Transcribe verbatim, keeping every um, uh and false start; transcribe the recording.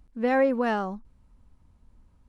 Very well.